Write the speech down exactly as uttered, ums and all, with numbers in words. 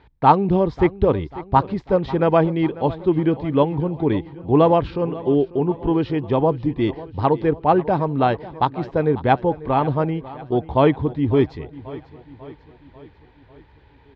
টাংধর সেক্টরে পাকিস্তান সেনাবাহিনীর অস্ত্রবিরতি লঙ্ঘন করে গোলাবর্ষণ ও অনুপ্রবেশের জবাব দিতে ভারতের পাল্টা হামলায় পাকিস্তানের ব্যাপক প্রাণহানি ও ক্ষয়ক্ষতি হয়েছে।